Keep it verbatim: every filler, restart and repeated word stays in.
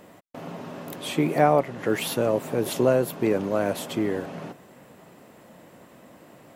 She outed herself as lesbian last year.